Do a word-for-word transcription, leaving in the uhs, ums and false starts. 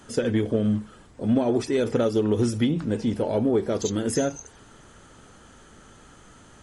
سأبيكم مو عوشت إيرترا زلو هزبي نتيجة عمو ويكاتو مأسيات